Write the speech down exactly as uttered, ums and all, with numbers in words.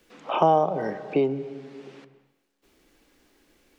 哈尔滨。